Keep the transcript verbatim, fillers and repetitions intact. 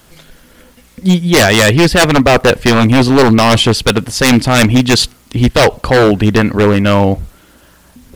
Yeah, yeah, he was having about that feeling. He was a little nauseous, but at the same time, he just, he felt cold. He didn't really know